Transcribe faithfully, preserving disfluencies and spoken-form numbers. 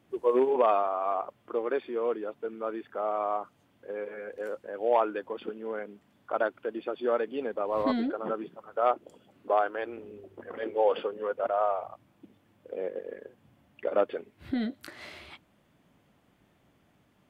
duko du, ba, progresio hori, azten da dizka e, e, egoaldeko soinuen karakterizazioarekin, eta ba, ba, bizkanara bizkanaka, ba, hemen, hemengo soinuetara e, garatzen. Hmm.